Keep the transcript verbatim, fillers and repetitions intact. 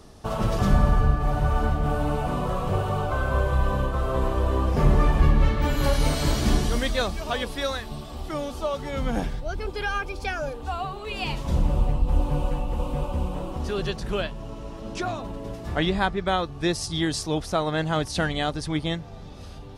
Yo, Mikhail, how you feeling? Feeling so good, man. Welcome to the Arctic Challenge. Oh, yeah. Too legit to quit. Go! Are you happy about this year's slopestyle event, how it's turning out this weekend?